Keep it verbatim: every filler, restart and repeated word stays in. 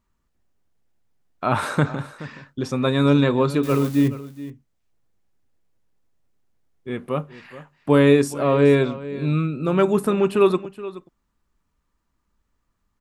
Ah, le están dañando el negocio, Karol G. Epa. Pues, a ver, mm, no me gustan mucho los documentales.